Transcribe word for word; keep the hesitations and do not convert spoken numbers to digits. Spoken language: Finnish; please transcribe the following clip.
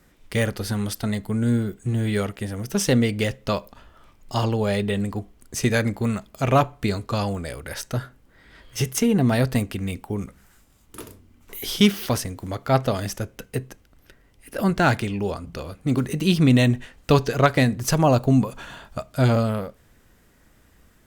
kertoi semmoista niin kuin New, New Yorkin semmoista semigetto-alueiden niin kuin, siitä niin kuin rappion kauneudesta. Sitten siinä mä jotenkin niin kuin hiffasin, kun mä katsoin sitä, että, että, että on tääkin luontoa. Niin kuin, että ihminen tot, rakent, samalla kun öö,